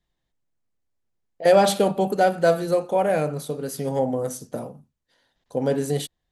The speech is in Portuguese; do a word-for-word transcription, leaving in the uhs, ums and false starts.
É, eu acho que é um pouco da, da visão coreana sobre assim, o romance e tal. Como eles enxergam.